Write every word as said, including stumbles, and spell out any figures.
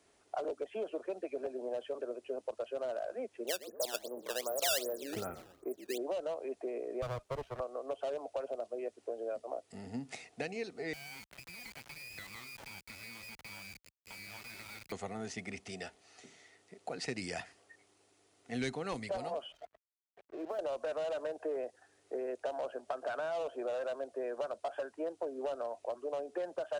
Algo que sí es urgente, que es la eliminación de los derechos de exportación a la leche, ¿no? Estamos en un problema grave allí. Claro. Este, y bueno, este, digamos, por eso no, no, no sabemos cuáles son las medidas que pueden llegar a tomar. Uh-huh. Daniel, eh... Fernández y Cristina, ¿cuál sería? En lo económico, estamos, ¿no? Y bueno, verdaderamente eh, estamos empantanados y verdaderamente, bueno, pasa el tiempo y bueno, cuando uno intenta sacar